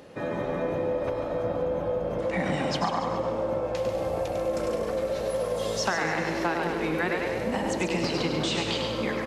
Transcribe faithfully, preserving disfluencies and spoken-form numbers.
Apparently I was wrong. Sorry, I thought you'd be ready. That's because you didn't check your